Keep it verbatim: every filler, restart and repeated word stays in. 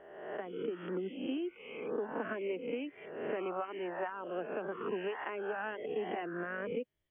saleté de Lucie. En été, vous allez voir des arbres se retrouver ailleurs également.